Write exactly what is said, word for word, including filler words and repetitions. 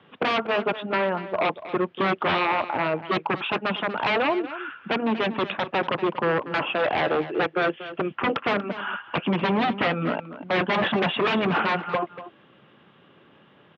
sprawę, zaczynając od drugiego wieku przed naszą erą do mniej więcej czwartego wieku naszej ery. Jakby z tym punktem, takim zenitem, największym nasileniem handlu